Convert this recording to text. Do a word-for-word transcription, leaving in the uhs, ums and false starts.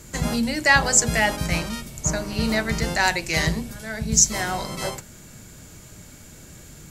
He knew that was a bad thing, so he never did that again. He's now